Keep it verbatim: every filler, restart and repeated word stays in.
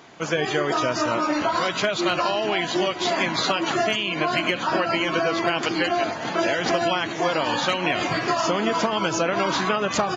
Jose Joey Chestnut. Joey Chestnut always looks in such pain as he gets toward the end of this competition. There's the Black Widow, Sonia. Sonia Thomas. I don't know if she's on the top